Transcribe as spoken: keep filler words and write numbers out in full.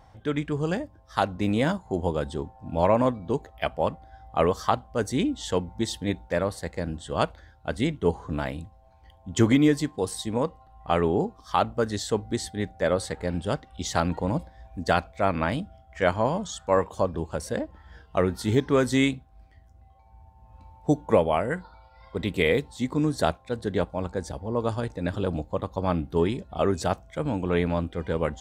ঋতু হলে সাতদিনীয়া সুভগা যুগ মৰণৰ দুখ এপদ আৰু সাত বাজি চৌব্বিছ মিনিট তেৰ ছেকেণ্ড যোৱাত আজি দোষ নাই যোগিনী আজি পশ্চিমত আৰু সাত বাজি চৌব্বিছ মিনিট তেৰ ছেকেণ্ড যোৱাত ঈশান কোণত যাত্ৰা নাই ত্ৰেহ স্পৰ্শ দুখ আছে আৰু যেহেতু আজি শুক্ৰবাৰ গতিকে যিকোনো যাত্ৰাত যদি আপোনালোকে যাব লগা হয় তেনেহ'লে মুখত অকণমান দৈ আৰু যাত্ৰা মংগলৰ এই মন্ত্ৰটো এবাৰ